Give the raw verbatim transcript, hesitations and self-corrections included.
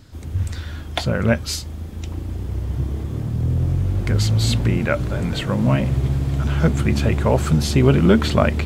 So let's get some speed up then this runway and hopefully take off and see what it looks like.